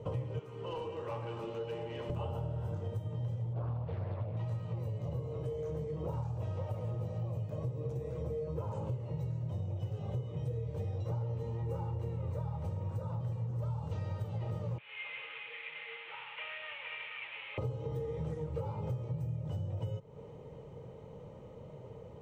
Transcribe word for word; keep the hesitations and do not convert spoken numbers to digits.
Oh, rockin' the baby of mine.